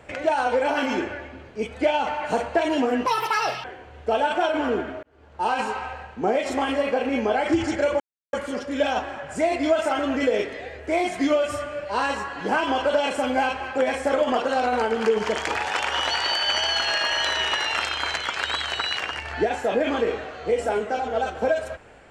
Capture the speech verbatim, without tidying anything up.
इतक्या आग्रहाने इतक्या हट्टाने म्हणतात कलाकार म्हणून आज महेश मांजरेकरांनी मराठी चित्रपट सृष्टीला जे दिवस आणून दिले तेच दिवस आज ह्या मतदारसंघात तो या सर्व मतदारांना आणून देऊ शकतो. या सभेमध्ये हे सांगताना मला खरंच